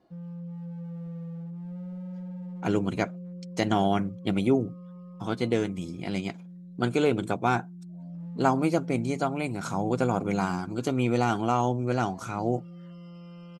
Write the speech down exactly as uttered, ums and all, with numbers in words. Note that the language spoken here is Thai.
อารมณ์เหมือนกับจะนอนอย่ามายุ่งเขาจะเดินหนีอะไรเงี้ยมันก็เลยเหมือนกับว่าเราไม่จำเป็นที่จะต้องเล่นกับเขาตลอดเวลามันก็จะมีเวลาของเรามีเวลาของเขา